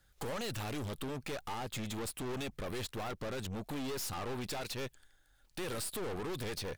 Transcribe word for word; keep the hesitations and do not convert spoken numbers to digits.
કોણે ધાર્યું હતું કે આ ચીજવસ્તુઓને પ્રવેશદ્વાર પર જ મૂકવી એ સારો વિચાર છે? તે રસ્તો અવરોધે છે.